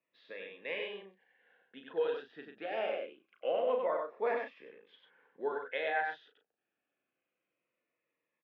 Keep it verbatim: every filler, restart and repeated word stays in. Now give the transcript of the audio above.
same name, because today all of our questions were asked